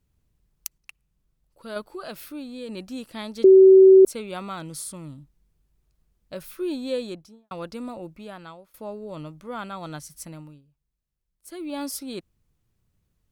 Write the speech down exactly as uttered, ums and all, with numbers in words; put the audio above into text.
Kwaku Afriye ne di kan je tewiama no sun. Afriye ye din a wode ma obi a na wofo wo no bra na wona setenemu ye. Tewia nso ye